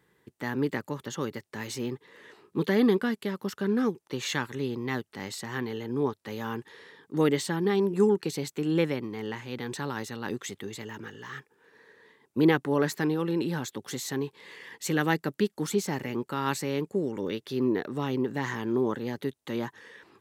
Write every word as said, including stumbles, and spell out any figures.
mitä kohta soitettaisiin, mutta ennen kaikkea koska nautti Charlene näyttäessä hänelle nuottejaan, voidessaan näin julkisesti levennellä heidän salaisella yksityiselämällään. Minä puolestani olin ihastuksissani, sillä vaikka pikku sisärenkaaseen kuuluikin vain vähän nuoria tyttöjä,